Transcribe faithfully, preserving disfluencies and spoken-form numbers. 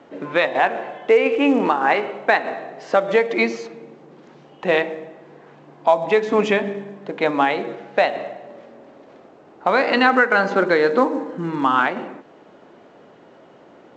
were taking my pen. Subject is they. Object શું છે તો કે my pen. હવે એને આપણે ટ્રાન્સફર કરીએ તો my